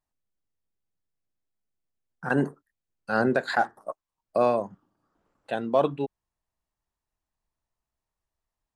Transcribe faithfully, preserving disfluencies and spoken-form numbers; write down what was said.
عن... عندك حق. اه، كان برضو.